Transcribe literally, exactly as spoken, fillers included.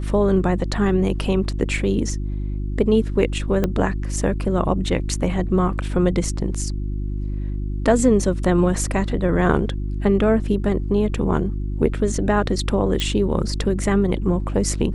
fallen by the time they came to the trees, beneath which were the black circular objects they had marked from a distance. Dozens of them were scattered around, and Dorothy bent near to one, which was about as tall as she was, to examine it more closely.